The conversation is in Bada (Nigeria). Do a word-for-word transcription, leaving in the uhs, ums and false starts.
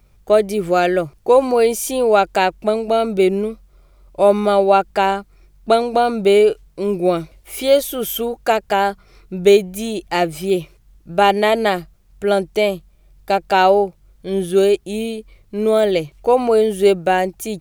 Cote d'Ivoire lo. Komo isi waka kpangban benu, oma waka kpangban be ngwan, fiesusu kaka bedi avie, banana, plantain, cacao, nzue i nuanle. Komo nzue ba nti